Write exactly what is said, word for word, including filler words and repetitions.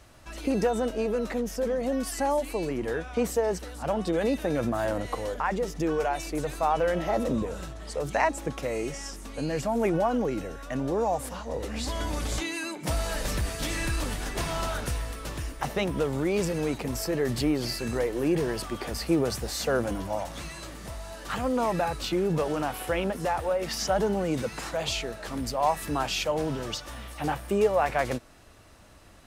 He doesn't even consider himself a leader. He says, I don't do anything of my own accord. I just do what I see the Father in heaven do. So if that's the case, then there's only one leader, and we're all followers. I think the reason we consider Jesus a great leader is because he was the servant of all. I don't know about you, but when I frame it that way, suddenly the pressure comes off my shoulders, and I feel like I can